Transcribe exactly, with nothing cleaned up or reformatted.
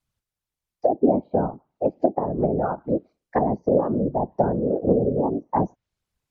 Tot i això, és totalment obvi que la seva amiga Toni Williams està